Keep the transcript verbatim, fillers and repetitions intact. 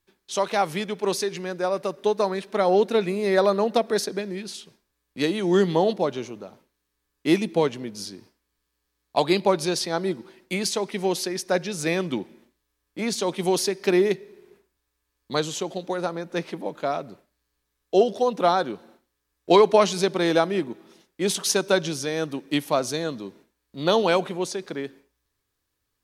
Só que a vida e o procedimento dela está totalmente para outra linha e ela não está percebendo isso. E aí o irmão pode ajudar. Ele pode me dizer. Alguém pode dizer assim, amigo, isso é o que você está dizendo. Isso é o que você crê. Mas o seu comportamento está equivocado. Ou o contrário. Ou eu posso dizer para ele, amigo, isso que você está dizendo e fazendo não é o que você crê.